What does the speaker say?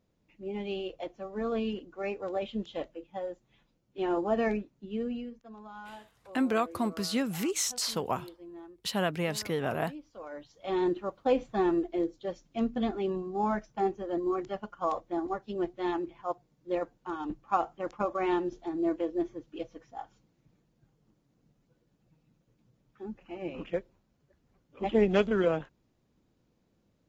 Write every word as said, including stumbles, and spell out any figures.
community. It's a really great relationship because, you know, whether you use them a lot. En bra kompis gör visst så, kära brevskrivare. And to replace them is just infinitely more expensive and more difficult than working with them to help their um, pro their programs and their businesses be a success. Okay. Okay. Okay. Another uh,